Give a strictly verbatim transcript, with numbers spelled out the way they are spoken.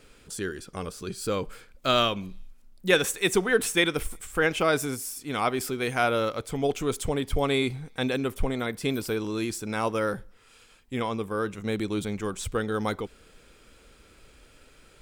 series, honestly. So, um, yeah, this, it's a weird state of the f- franchise. Is, you know, obviously they had a, a tumultuous twenty twenty and end of twenty nineteen, to say the least, and now they're, you know, on the verge of maybe losing George Springer, Michael